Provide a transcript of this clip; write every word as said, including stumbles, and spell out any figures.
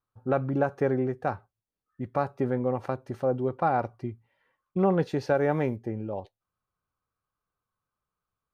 la bilateralità. I patti vengono fatti fra due parti, non necessariamente in lotta.